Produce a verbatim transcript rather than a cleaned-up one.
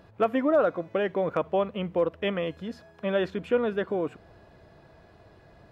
La figura la compré con Japón Import M X, en la descripción les dejo su